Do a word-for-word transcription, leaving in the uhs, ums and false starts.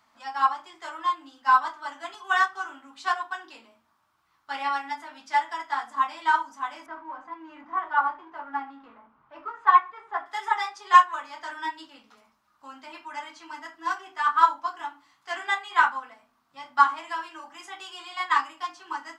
या गावातील तरुणांनी गावात वर्गणी गोळा करून वृक्षारोपण केले. पर्यावरणाचा विचार करता झाडे लावू झाडे जगू असा निर्धार गावातील तरुणांनी केला. एकूण साठ ते सत्तर झाडांची लागवड या तरुणांनी केली आहे. कोणत्याही पुढाऱ्याची मदत न घेता हा उपक्रम तरुणांनी राबवलाय. यात बाहेरगावी नोकरीसाठी गेलेल्या नागरिकांची मदत